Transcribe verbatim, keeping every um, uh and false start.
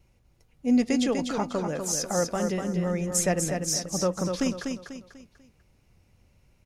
Individual, Individual coccoliths are abundant in marine sediments, sediments although complete. complete